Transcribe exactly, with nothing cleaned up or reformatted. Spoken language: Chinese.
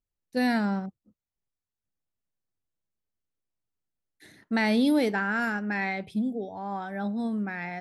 对啊，买英伟达，买苹果，然后买